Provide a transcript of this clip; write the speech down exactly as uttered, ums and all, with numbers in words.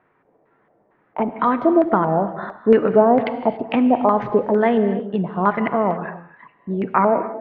An automobile will arrive at the end of the alley in half an hour. You are